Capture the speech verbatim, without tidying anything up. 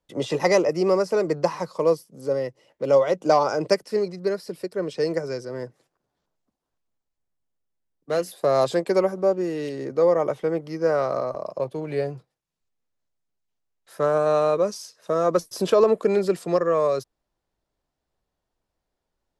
مش الحاجة القديمة مثلًا بتضحّك خلاص زمان، لو عِدت لو أنتجت فيلم جديد بنفس الفكرة مش هينجح زي زمان. بس، فعشان كده الواحد بقى بيدوّر على الأفلام الجديدة على طول يعني. فبس، فبس إن شاء الله ممكن ننزل في مرّة س